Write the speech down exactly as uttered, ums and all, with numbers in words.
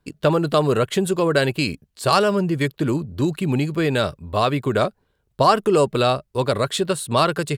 తమను తాము రక్షించుకోవడానికి చాలా మంది వ్యక్తులు దూకి మునిగిపోయిన బావి కూడా పార్క్ లోపల ఒక రక్షిత స్మారక చిహ్నం.